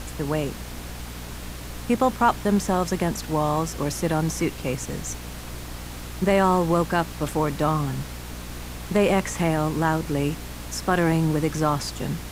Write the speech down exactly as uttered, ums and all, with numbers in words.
the weight. People prop themselves against walls or sit on suitcases. They all woke up before dawn. They exhale loudly, sputtering with exhaustion.